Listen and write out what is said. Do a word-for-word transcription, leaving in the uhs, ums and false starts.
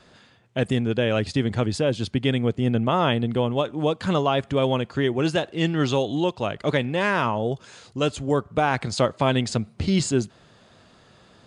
at the end of the day, like Stephen Covey says, just beginning with the end in mind and going, what what kind of life do I want to create? What does that end result look like? Okay, now let's work back and start finding some pieces.